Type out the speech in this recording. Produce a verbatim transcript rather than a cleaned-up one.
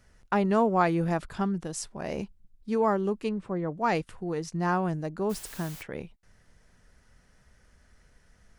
I know why you have come this way. You are looking for your wife who is now in the ghost country.